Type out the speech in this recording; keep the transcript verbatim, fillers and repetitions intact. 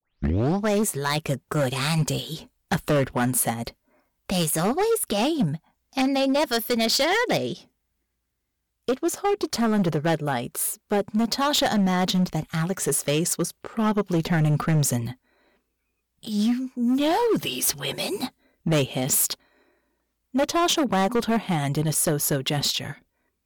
Always like a good Andy, a third one said. There's always game, and they never finish early. It was hard to tell under the red lights, but Natasha imagined that Alex's face was probably turning crimson. You know these women, they hissed. Natasha waggled her hand in a so-so gesture.